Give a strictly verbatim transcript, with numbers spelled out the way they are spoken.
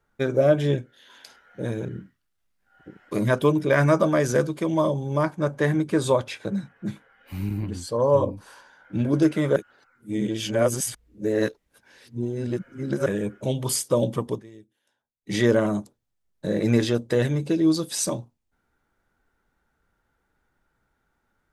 Na verdade, é, o reator nuclear nada mais é do que uma máquina térmica exótica, né? Ele só Sim. muda quem vai. E os gases, é, ele, ele é combustão para poder gerar é, energia térmica, ele usa fissão.